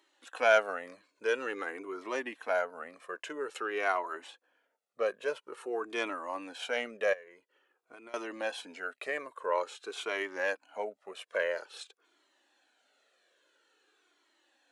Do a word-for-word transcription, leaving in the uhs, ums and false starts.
Clavering then remained with Lady Clavering for two or three hours, but just before dinner on the same day, another messenger came across to say that hope was past.